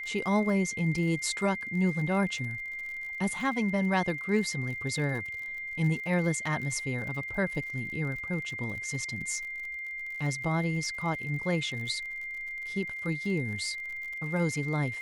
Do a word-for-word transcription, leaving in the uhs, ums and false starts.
She always indeed struck Newland Archer as having been rather gruesomely preserved in the airless atmosphere of a perfectly irreproachable existence, as bodies caught in glaciers keep for years a rosy life